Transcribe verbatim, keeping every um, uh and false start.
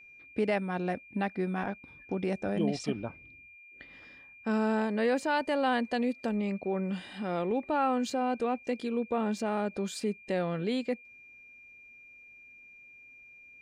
pidemmälle näkymää budjetoinnissa? Joo, kyllä. No jos ajatellaan, että nyt on niin kuin lupa on saatu, apteekin lupa on saatu, sitten on liike